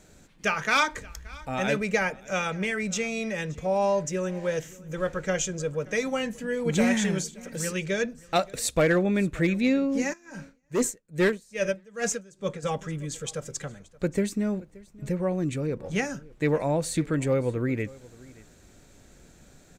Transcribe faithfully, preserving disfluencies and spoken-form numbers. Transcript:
Doc Ock. Uh, and then we got uh, Mary Jane and Paul dealing with the repercussions of what they went through, which yeah. actually was really good. Uh, Spider-Woman preview? Yeah. This there's yeah. The, the rest of this book is all previews for stuff that's coming. But there's no. They were all enjoyable. Yeah. They were all super enjoyable to read. It.